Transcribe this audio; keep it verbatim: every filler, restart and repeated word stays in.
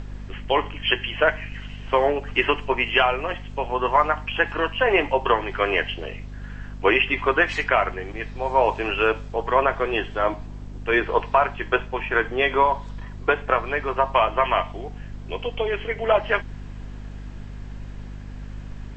W polskich przepisach są, jest odpowiedzialność spowodowana przekroczeniem obrony koniecznej. Bo jeśli w kodeksie karnym jest mowa o tym, że obrona konieczna to jest odparcie bezpośredniego, bezprawnego zamachu, no to to jest regulacja